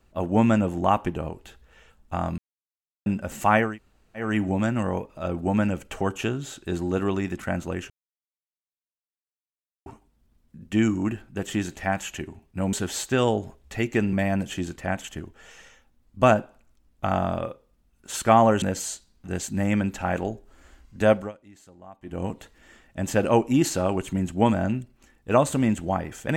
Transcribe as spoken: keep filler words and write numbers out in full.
a woman of Lapidot, um, a fiery, fiery woman, or a woman of torches is literally the translation. Dude that she's attached to. Gnomes have still taken man that she's attached to. But uh, scholars this this name and title, Deborah Isa Lapidot, and said, oh, Isa, which means woman, it also means wife. And